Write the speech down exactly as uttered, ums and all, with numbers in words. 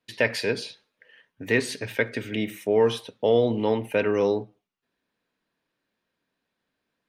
Texas, this effectively forced all non-federal